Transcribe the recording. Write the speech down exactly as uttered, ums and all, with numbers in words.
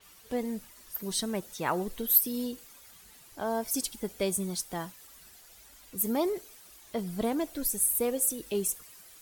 слушаме тялото си, а, всичките тези неща. За мен времето със себе си е